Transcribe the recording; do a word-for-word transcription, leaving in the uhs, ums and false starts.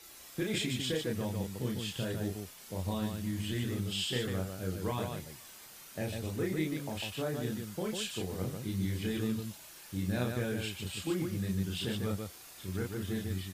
finishing second on the points table behind New Zealand's Sarah O'Reilly. As the leading Australian point scorer in New Zealand, he now goes to Sweden in December to represent his